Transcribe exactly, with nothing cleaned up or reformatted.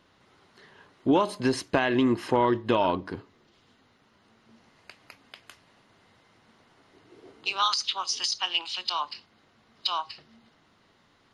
What's the spelling for dog? You asked what's the spelling for dog. Dog.